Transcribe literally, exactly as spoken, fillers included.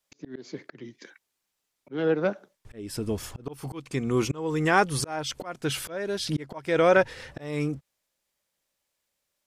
estivesse escrita. Não é verdade? É isso, Adolfo. Adolfo Gutkin, nos Não Alinhados, às quartas-feiras e a qualquer hora em